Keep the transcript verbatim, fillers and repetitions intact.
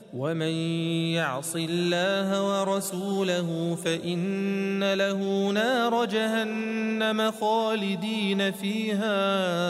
ومن يعص الله ورسوله فإن له نار جهنم خالدين فيها